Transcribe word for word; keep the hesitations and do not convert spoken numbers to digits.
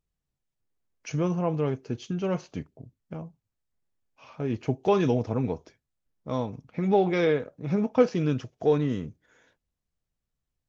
주변 사람들한테 친절할 수도 있고, 그냥, 아, 이 조건이 너무 다른 것 같아. 그냥 행복에, 행복할 수 있는 조건이